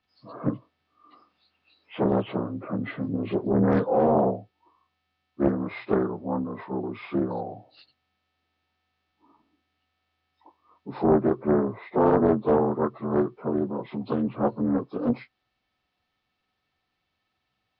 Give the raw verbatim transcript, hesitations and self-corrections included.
Uh, so that's our intention, is that we may all be in a state of oneness where we see all. Before we get to started, though, I'd like to tell you about some things happening at the Institute.